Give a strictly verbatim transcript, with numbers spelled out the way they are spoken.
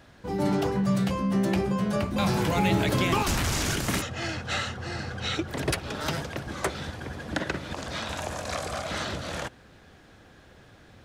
I'll run it again.